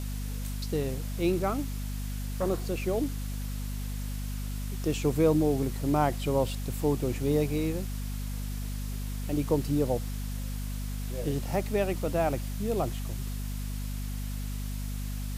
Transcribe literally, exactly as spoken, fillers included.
De ingang van het station. Het is zoveel mogelijk gemaakt zoals de foto's weergeven. En die komt hierop. Ja. Is het hekwerk wat dadelijk hier langs komt.